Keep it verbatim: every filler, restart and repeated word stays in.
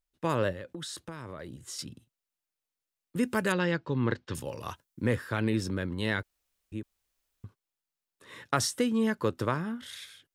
Palé, uspávající. Vypadala jako mrtvola, mechanismem nějaký. A stejně jako tvář,